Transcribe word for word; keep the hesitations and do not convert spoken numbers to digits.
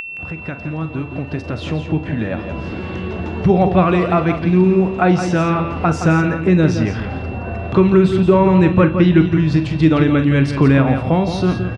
Après quatre mois de contestation populaire. Pour en parler avec nous, Aïssa, Hassan et Nazir. Comme le Soudan n'est pas le pays le plus étudié dans les manuels scolaires en France,